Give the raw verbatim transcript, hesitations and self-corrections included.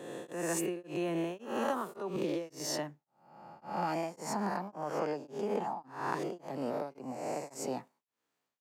στη ντι εν έι ήταν αυτό που τη γέρισε. Έθεσα να κάνω μορφολογική διαγωνάλη, ήταν η πρώτη μου εργασία.